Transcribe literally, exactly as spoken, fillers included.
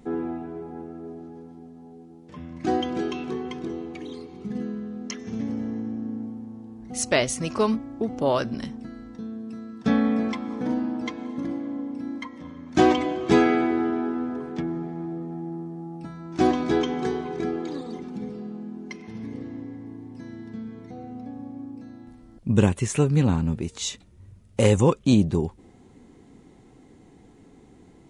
S pesnikom u podne. Bratislav Milanović. Evo idu.